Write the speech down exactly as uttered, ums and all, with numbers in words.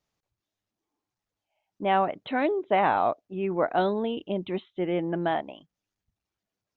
Now it turns out you were only interested in the money.